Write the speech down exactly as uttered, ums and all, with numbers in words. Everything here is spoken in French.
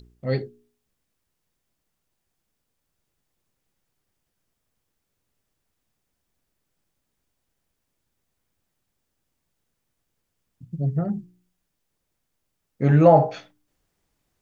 Oui. Mhm. Une lampe.